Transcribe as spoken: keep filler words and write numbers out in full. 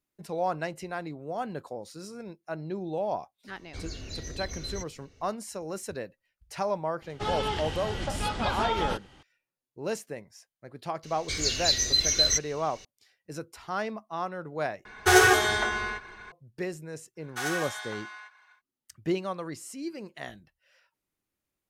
into law in nineteen ninety-one, Nicole. So this isn't a new law. Not new. To, to protect consumers from unsolicited telemarketing calls, although expired listings, like we talked about with the event, so check that video out, is a time-honored way business in real estate being on the receiving end